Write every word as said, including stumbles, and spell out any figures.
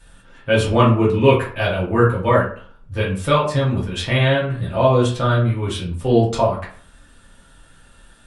as one would look at a work of art, then felt him with his hand, and all this time he was in full talk.